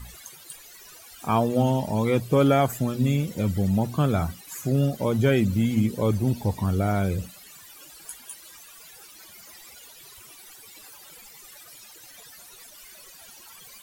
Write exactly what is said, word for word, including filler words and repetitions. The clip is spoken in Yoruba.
Àwọn ọ̀rẹ́ Tọ́lá fún ní ẹ̀bùn mọ́kànlá fún ọjọ́ ìbí ọdún kọkànlá rẹ̀.